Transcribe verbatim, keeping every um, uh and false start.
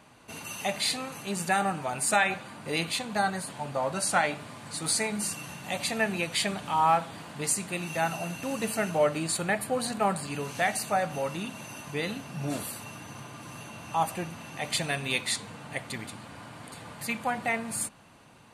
Action is done on one side, reaction done is on the other side. So since action and reaction are basically done on two different bodies, so net force is not zero, that's why body will move after action and reaction activity. three point ten